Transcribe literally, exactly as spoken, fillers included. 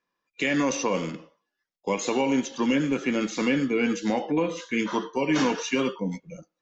Què no són: qualsevol instrument de finançament de béns mobles que incorpori una opció de compra.